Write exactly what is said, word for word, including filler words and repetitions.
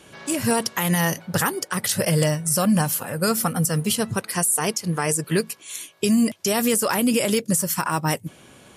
Ihr hört eine brandaktuelle Sonderfolge von unserem Bücherpodcast Seitenweise Glück, in der wir so einige Erlebnisse verarbeiten.